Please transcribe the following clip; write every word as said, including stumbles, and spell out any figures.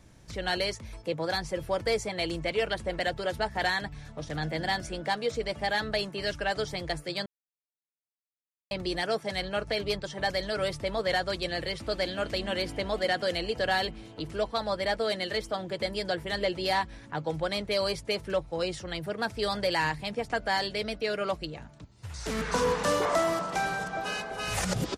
que podrán ser fuertes. En el interior las temperaturas bajarán o se mantendrán sin cambios y dejarán veintidós grados en Castellón. En Vinaroz, en el norte, el viento será del noroeste moderado y en el resto del norte y noreste moderado en el litoral y flojo a moderado en el resto, aunque tendiendo al final del día a componente oeste flojo. Es una información de la Agencia Estatal de Meteorología.